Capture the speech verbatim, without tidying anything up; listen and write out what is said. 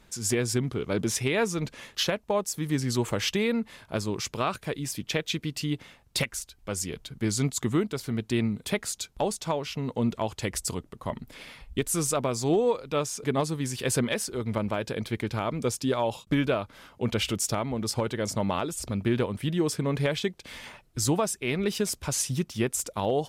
Sehr simpel, weil bisher sind Chatbots, wie wir sie so verstehen, also Sprach-K Is wie ChatGPT, textbasiert. Wir sind es gewöhnt, dass wir mit denen Text austauschen und auch Text zurückbekommen. Jetzt ist es aber so, dass genauso wie sich S M S irgendwann weiterentwickelt haben, dass die auch Bilder unterstützt haben und es heute ganz normal ist, dass man Bilder und Videos hin und her schickt. Sowas Ähnliches passiert jetzt auch